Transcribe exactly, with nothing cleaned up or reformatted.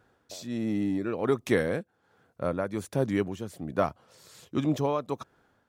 씨를 어렵게 라디오 스타디오에 모셨습니다. 요즘 저와 또